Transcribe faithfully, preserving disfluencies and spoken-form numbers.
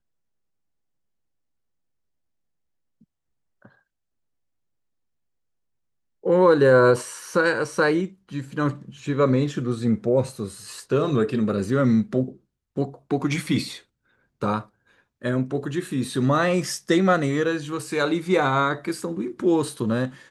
Olha, sa sair definitivamente dos impostos estando aqui no Brasil é um pouco, pouco, pouco difícil, tá? É um pouco difícil, mas tem maneiras de você aliviar a questão do imposto, né?